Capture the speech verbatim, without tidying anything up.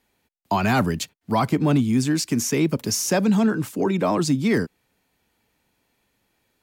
On average, Rocket Money users can save up to seven hundred forty dollars a year